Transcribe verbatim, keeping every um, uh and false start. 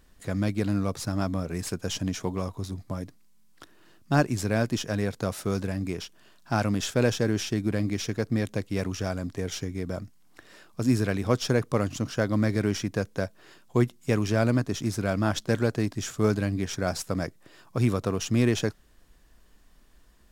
megjelenő lapszámában részletesen is foglalkozunk majd. Már Izraelt is elérte a földrengés. Három és feles erősségű rengéseket mértek Jeruzsálem térségében. Az izraeli hadsereg parancsnoksága megerősítette, hogy Jeruzsálemet és Izrael más területeit is földrengés rázta meg. A hivatalos mérések